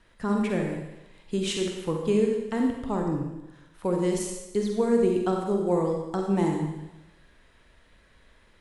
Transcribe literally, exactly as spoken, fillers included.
Contrary, he should forgive and pardon, for this is worthy of the world of men.